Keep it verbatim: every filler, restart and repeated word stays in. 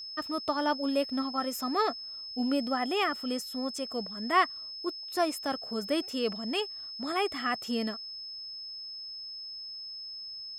आफ्नो तलब उल्लेख नगरेसम्म उम्मेद्वारले आफूले सोचेको भन्दा उच्च स्तर खोज्दै थिए भन्ने मलाई थाहा थिएन।